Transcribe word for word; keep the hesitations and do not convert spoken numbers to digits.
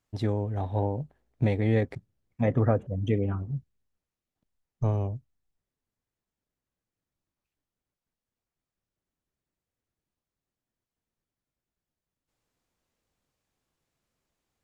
究，然后每个月给卖多少钱这个样子。嗯，